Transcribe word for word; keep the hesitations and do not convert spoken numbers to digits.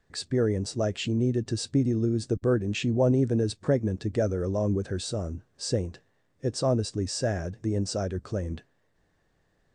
experience like she needed to speedy lose the burden she won even as pregnant together along with her son, Saint. It's honestly sad, the insider claimed.